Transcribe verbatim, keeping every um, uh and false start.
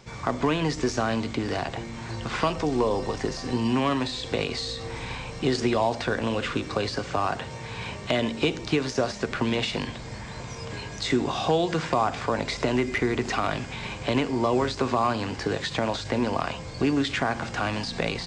Our brain is designed to do that. The frontal lobe, with its enormous space, is the altar in which we place a thought. And it gives us the permission to hold the thought for an extended period of time, and it lowers the volume to the external stimuli. We lose track of time and space.